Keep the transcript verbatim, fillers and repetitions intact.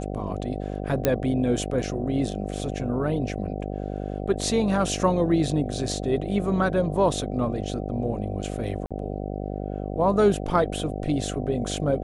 party, had there been no special reason for such an arrangement. But seeing how strong a reason existed, even Madame Voss acknowledged that the morning was favourable. While those pipes of peace were being smoked,